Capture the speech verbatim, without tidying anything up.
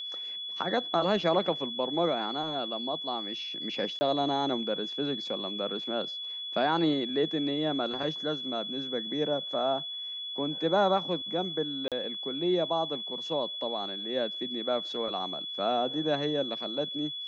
حاجات مالهاش علاقة في البرمجة. يعني أنا لما أطلع مش مش هشتغل أنا أنا مدرس فيزيكس ولا مدرس ماس. فيعني لقيت إن هي مالهاش لازمة بنسبة كبيرة، فكنت بقى باخد جنب ال- الكلية بعض الكورسات طبعا اللي هي هتفيدني بقى في سوق العمل. فدي ده هي اللي خلتني